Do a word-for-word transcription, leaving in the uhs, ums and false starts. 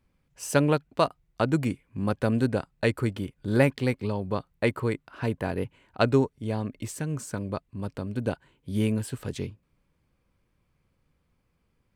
ꯁꯪꯂꯛꯄ ꯑꯗꯨꯒꯤ ꯃꯇꯝꯗꯨꯗ ꯑꯩꯈꯣꯏꯒꯤ ꯂꯦꯛ ꯂꯦꯛ ꯂꯥꯎꯕ ꯑꯩꯈꯣꯏ ꯍꯥꯏꯇꯥꯔꯦ ꯑꯗꯣ ꯌꯥꯝ ꯏꯁꯪ ꯁꯪꯕ ꯃꯇꯝꯗꯨꯗ ꯌꯦꯡꯉꯁꯨ ꯐꯖꯩ꯫